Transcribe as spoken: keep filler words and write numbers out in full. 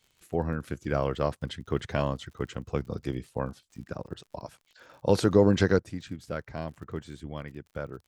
four hundred fifty dollars off. Mention Coach Collins or Coach Unplugged. They'll give you four hundred fifty dollars off. Also, go over and check out teachhoops dot com for coaches who want to get better.